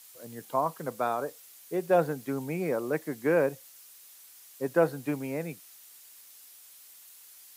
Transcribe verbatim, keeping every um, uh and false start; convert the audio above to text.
and you're talking about it, it doesn't do me a lick of good. It doesn't do me any.